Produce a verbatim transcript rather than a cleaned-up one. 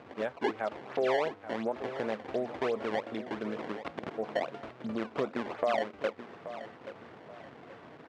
Yeah, we have four and want to connect all four directly to the missile. We put these five